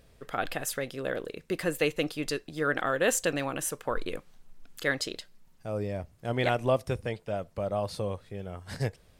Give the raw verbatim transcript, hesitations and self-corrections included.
your podcast regularly because they think you d- you're an artist and they want to support you. Guaranteed. Hell yeah. I mean, yeah. I'd love to think that, but also, you know,